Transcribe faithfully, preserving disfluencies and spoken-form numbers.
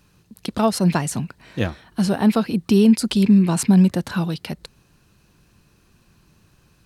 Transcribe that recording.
Gebrauchsanweisung. Ja. Also einfach Ideen zu geben, was man mit der Traurigkeit tut.